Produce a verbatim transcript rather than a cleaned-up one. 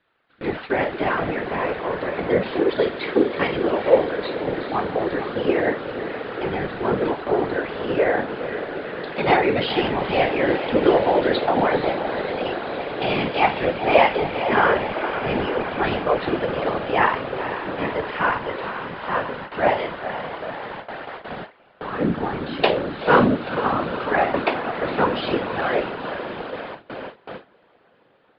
your thread down your bag holder, and there's usually two tiny little holders. There's one holder here, and there's one little holder here. And every machine will have your two little holders somewhere in there. And after that is done, then you rainbow through the needle of the eye. And the top is, the top is threaded. I'm going to use some um, thread for some sheets, sorry.